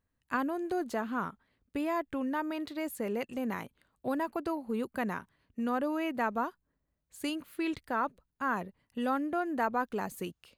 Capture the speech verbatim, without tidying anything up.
ᱟᱱᱚᱱᱫᱚ ᱡᱟᱦᱟᱸ ᱯᱮᱭᱟ ᱴᱩᱨᱱᱟᱢᱮᱱᱴ ᱨᱮ ᱥᱮᱞᱮᱫ ᱞᱮᱱᱟᱭ ᱚᱱᱟ ᱠᱚᱫᱚ ᱦᱩᱭᱩᱜ ᱠᱟᱱᱟ ᱱᱚᱨᱳᱭᱮ ᱫᱟᱵᱟ, ᱥᱤᱸᱠᱯᱷᱤᱞᱰ ᱠᱟᱯ ᱟᱨ ᱞᱚᱱᱰᱚᱱ ᱫᱟᱵᱟ ᱠᱞᱟᱥᱤᱠ ᱾